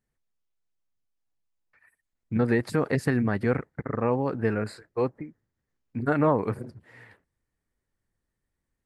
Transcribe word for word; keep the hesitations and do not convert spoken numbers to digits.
No, de hecho, es el mayor robo de los GOTY. No, no.